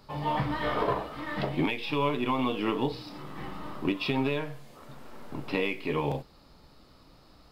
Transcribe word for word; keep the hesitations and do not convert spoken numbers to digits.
You make sure you don't have no dribbles. Reach in there and take it all.